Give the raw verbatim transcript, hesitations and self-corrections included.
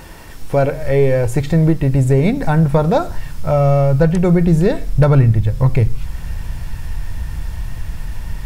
For a sixteen bit it is a int, and for the uh, thirty-two bit is a double integer. Okay.